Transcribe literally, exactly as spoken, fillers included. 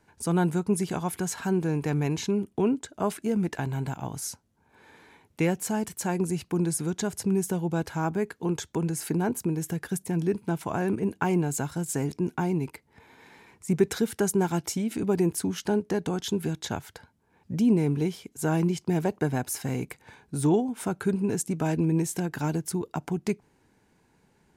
sondern wirken sich auch auf das Handeln der Menschen und auf ihr Miteinander aus. Derzeit zeigen sich Bundeswirtschaftsminister Robert Habeck und Bundesfinanzminister Christian Lindner vor allem in einer Sache selten einig. Sie betrifft das Narrativ über den Zustand der deutschen Wirtschaft. Die nämlich sei nicht mehr wettbewerbsfähig. So verkünden es die beiden Minister geradezu apodiktisch.